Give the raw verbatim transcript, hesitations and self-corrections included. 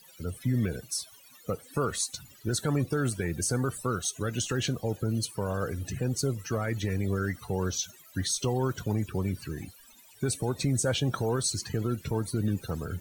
in a few minutes. But first, this coming Thursday, December first, registration opens for our intensive Dry January course, Restore twenty twenty-three. This fourteen-session course is tailored towards the newcomer,